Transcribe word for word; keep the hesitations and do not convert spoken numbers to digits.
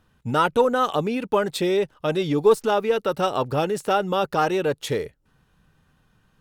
નાટોના અમીર પણ છે અને યુગોસ્લાવિયા તથા અફઘાનિસ્તાનમાં કાર્યરત છે.